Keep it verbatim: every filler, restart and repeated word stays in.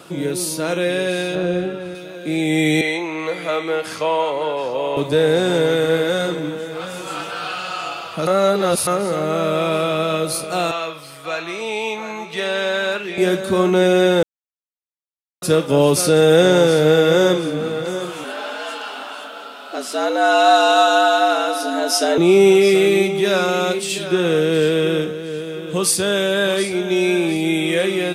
یه سر این همه خادم حسن از اولین گریه کنه قاسم حسن از حسنی گشته حسینیه